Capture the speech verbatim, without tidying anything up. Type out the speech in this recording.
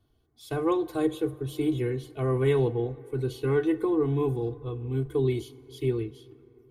Several types of procedures are available for the surgical removal of mucoceles.